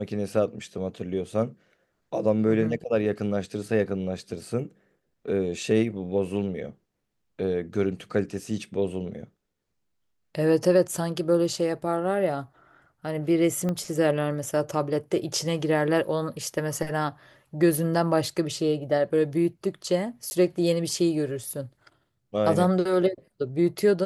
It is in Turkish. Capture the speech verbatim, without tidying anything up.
makinesi atmıştım hatırlıyorsan. Adam Hı böyle ne hı. kadar yakınlaştırırsa yakınlaştırsın e, şey bu bozulmuyor. E, görüntü kalitesi hiç bozulmuyor. Evet, evet, sanki böyle şey yaparlar ya, hani bir resim çizerler mesela tablette, içine girerler onun, işte mesela gözünden başka bir şeye gider, böyle büyüttükçe sürekli yeni bir şey görürsün. Aynen. Adam da öyle yapıyordu, büyütüyordu,